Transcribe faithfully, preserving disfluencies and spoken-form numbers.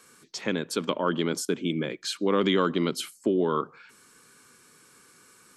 tenets of the arguments that he makes? What are the arguments for